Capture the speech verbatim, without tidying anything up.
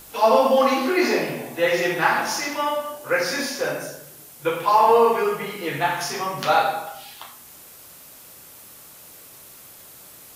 power won't increase anymore. There is a maximum resistance. The power will be a maximum value.